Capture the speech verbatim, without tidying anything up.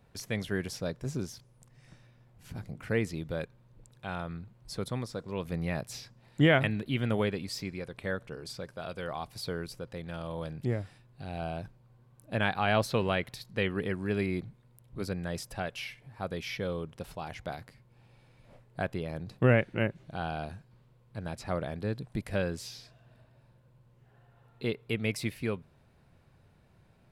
There's things where you're just like, this is fucking crazy, but um, so it's almost like little vignettes. Yeah. And even the way that you see the other characters, like the other officers that they know. And yeah. Uh, and I, I also liked, they re- it really was a nice touch how they showed the flashback at the end. Right, right. Uh, and that's how it ended, because it, it makes you feel